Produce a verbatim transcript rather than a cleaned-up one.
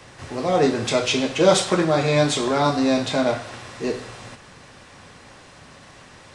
without even touching it, just putting my hands around the antenna, it